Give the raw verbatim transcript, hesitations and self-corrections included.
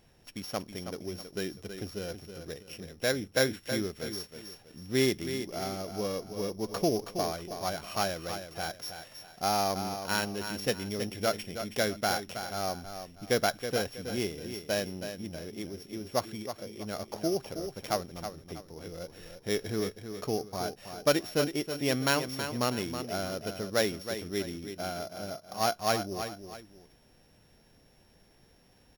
to be something that was the, the preserve of the rich. You know, very, very few of us really uh, were, were, were caught by, by a higher rate tax. Um, and as you said in your introduction, if you go back, um, you go back thirty years, then you know it was it was roughly uh, you know a quarter of the current number of people who are who, who are who are caught by it. But it's the it's the amounts of money uh, that are raised that are really uh, uh, eye-watering.